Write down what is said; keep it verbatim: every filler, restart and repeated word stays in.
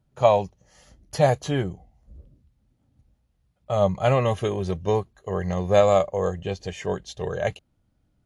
called Tattoo. Um, I don't know if it was a book or a novella or just a short story. I